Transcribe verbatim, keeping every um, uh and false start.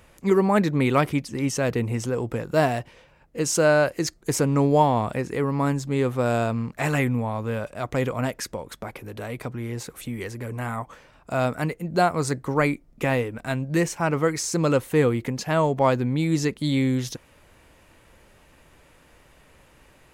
It reminded me, like he he said in his little bit there, it's a it's it's a noir. It, it reminds me of um, L A Noire. The, I played it on Xbox back in the day, a couple of years, a few years ago now, um, and it, that was a great game. And this had a very similar feel. You can tell by the music used.